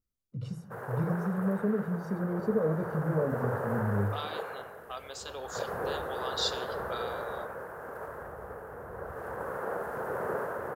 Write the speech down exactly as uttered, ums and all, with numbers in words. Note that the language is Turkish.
İki, birinci sezondan sonra ikinci sezona geçti de arada film vardı diye hatırlıyorum. Aynen. Abi mesela o filmde olan şey